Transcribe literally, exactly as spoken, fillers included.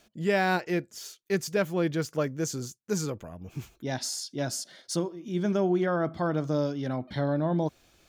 Yeah, it's it's definitely just like this is this is a problem. Yes, yes. So even though we are a part of the, you know, paranormal